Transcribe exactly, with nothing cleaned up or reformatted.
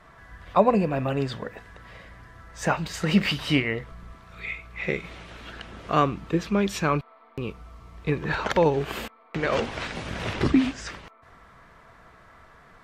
I want to get my money's worth. So I'm sleepy here. Okay, hey. Um, this might sound in oh no. Please